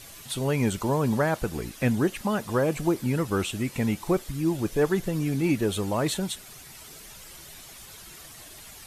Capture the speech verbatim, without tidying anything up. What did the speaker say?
Counseling is growing rapidly, and Richmont Graduate University can equip you with everything you need as a licensed